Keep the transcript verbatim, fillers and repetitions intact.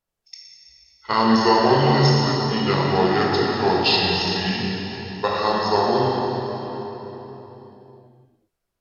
همزمان مثل بی‌نهایت ناچیزی و همزمان